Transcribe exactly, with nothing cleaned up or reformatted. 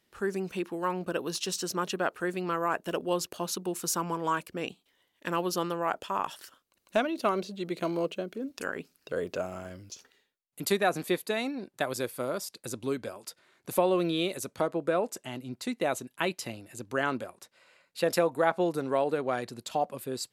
proving people wrong, but it was just as much about proving my right that it was possible for someone like me, and I was on the right path. How many times did you become world champion? Three. Three times. In two thousand fifteen, that was her first as a blue belt. The following year as a purple belt, and in two thousand eighteen as a brown belt. Chantel grappled and rolled her way to the top of her